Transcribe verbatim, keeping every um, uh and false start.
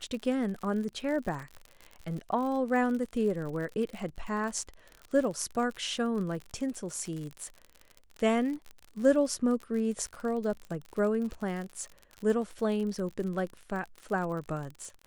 crouched again on the chair back, and all round the theatre where it had passed, little sparks shone like tinsel seeds. Then little smoke wreaths curled up like growing plants, little flames opened like fat flower buds.